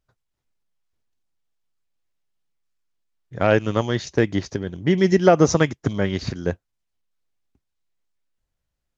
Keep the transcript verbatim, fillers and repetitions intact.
Aynen ama işte geçti benim. Bir Midilli Adası'na gittim ben Yeşil'le.